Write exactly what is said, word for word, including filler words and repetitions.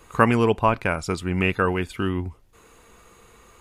crummy little podcast as we make our way through